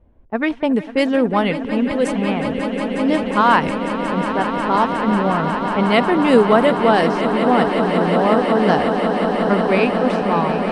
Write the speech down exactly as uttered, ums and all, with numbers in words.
Everything the fiddler wanted came to his hand. He lived high and slept soft and warm, and never knew what it was to want for more or less, or great or small.